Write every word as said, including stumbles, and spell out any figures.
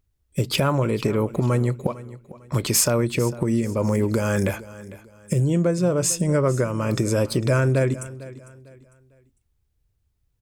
ekyamuleetera okumanyikwa mu kisaawe ky'okuyimba mu Uganda. Ennyimba ze abasinga bagamba nti za kidandali.